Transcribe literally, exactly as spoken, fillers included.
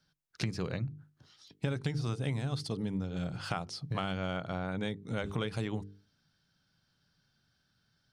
Dat klinkt heel eng. Ja, dat klinkt altijd eng hè, als het wat minder uh, gaat. Ja. Maar uh, uh, nee, uh, collega Jeroen